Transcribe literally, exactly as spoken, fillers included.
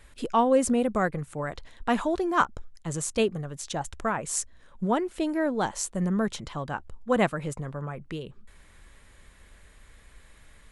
He always made a bargain for it by holding up, as a statement of its just price, one finger less than the merchant held up, whatever his number might be.